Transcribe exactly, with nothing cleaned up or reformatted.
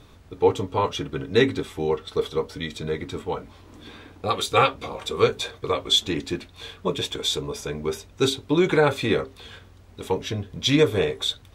The bottom part should have been at negative four, it's lifted up three to negative one. That was that part of it, but that was stated. We'll just do a similar thing with this blue graph here. The function g of x.